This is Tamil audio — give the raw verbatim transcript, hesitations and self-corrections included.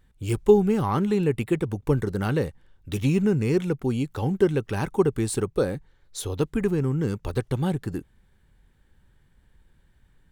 எப்பவுமே ஆன்லைன்ல டிக்கெட்ட புக் பண்றதுனால திடீர்னு நேர்ல போயி கவுண்டர்ல கிளார்க்கோட பேசுறப்ப சொதப்பிடுவேனோன்னு பதட்டமா இருக்குது.